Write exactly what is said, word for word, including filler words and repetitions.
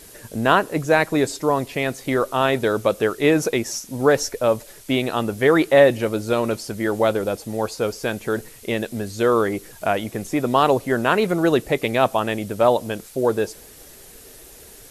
Not exactly a strong chance here either, but there is a risk of being on the very edge of a zone of severe weather that's more so centered in Missouri. Uh, you can see the model here not even really picking up on any development for this